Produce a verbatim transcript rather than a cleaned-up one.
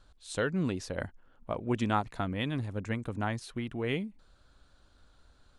"Certainly, sir. But would you not come in and have a drink of nice sweet whey?"